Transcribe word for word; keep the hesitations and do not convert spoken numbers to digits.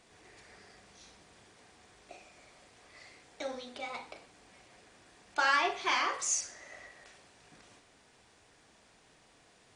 And we got five halves.